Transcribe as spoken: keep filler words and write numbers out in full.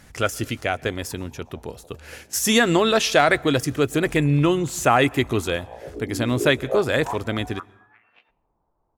classificata e messa in un certo posto, sia non lasciare quella situazione che non sai che cos'è, perché se non sai che cos'è è fortemente